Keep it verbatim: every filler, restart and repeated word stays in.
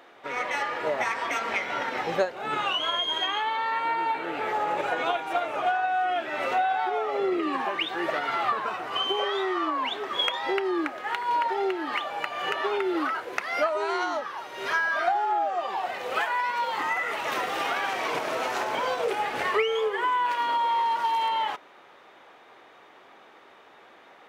Yeah. Is that...